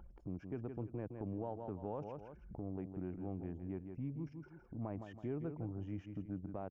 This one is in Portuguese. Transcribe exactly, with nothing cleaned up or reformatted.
no esquerda ponto net como Alta Voz, com leituras longas de artigos, o Mais Esquerda, com registro de debate